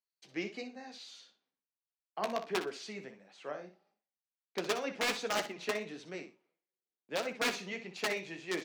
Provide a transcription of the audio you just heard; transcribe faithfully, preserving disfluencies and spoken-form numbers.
speaking this, I'm up here receiving this, right? Because the only person I can change is me. The only person you can change is you.